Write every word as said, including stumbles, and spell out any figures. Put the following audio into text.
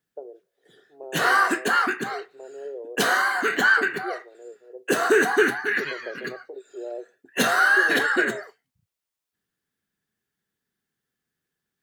también mano, mano de obra, policías, mano de obra, entonces unas policías